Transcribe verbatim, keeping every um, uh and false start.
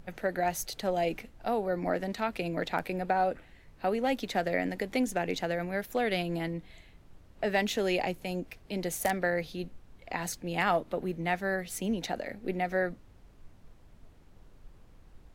have progressed to like, oh, we're more than talking. We're talking about how we like each other and the good things about each other, and we were flirting. And eventually, I think in December, he asked me out, but we'd never seen each other. We'd never